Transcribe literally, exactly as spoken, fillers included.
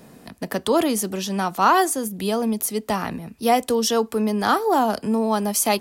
на которой изображена ваза с белыми цветами. Я это уже упоминала, но на всякий